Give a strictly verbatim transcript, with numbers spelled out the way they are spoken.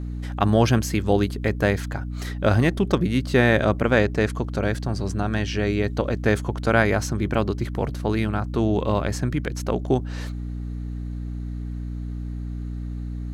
a môžem si voliť é té efka. Hneď tuto vidíte prvé é té efko, ktoré je v tom zozname, že je to é té efko, ktoré ja som vybral do tých portfólií na tú es end pí päťsto.